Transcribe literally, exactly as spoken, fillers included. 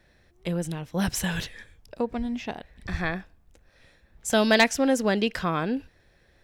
It was not a full episode. Open and shut. Uh-huh. So my next one is Wendy Kahn.